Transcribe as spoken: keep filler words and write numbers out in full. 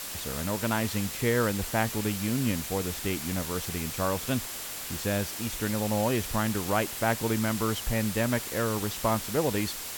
an organizing chair in the faculty union for the State University in Charleston. He says Eastern Illinois is trying to right faculty members' pandemic-era responsibilities